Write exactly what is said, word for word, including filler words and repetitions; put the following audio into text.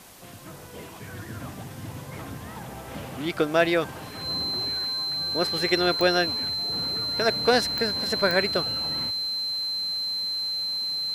Y con Mario. ¿Cómo es posible que no me puedan dar? ¿Qué onda con ese, con ese pajarito?